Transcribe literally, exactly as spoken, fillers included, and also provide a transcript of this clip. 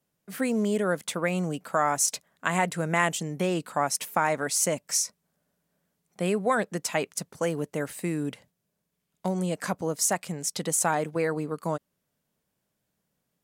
Every meter of terrain we crossed, I had to imagine they crossed five or six. They weren't the type to play with their food. Only a couple of seconds to decide where we were going.